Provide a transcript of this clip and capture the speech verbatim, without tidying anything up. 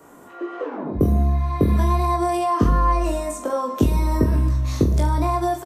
Whenever your heart is broken, don't ever